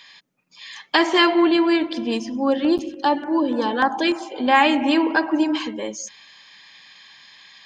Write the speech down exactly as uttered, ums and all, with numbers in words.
Ata wul-iw irkeb-it wurrif, abbuh ya laṭif, lɛid-iw akked imeḥbas.